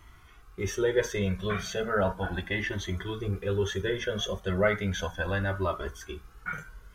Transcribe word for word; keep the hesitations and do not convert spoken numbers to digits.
His legacy includes several publications including elucidations of the writings of Helena Blavatsky.